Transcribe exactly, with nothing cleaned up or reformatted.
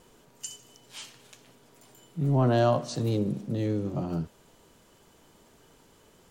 Anyone else? Any new uh,